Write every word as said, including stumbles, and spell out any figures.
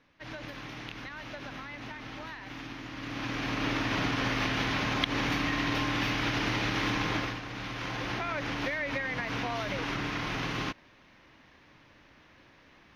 Very, very nice quality.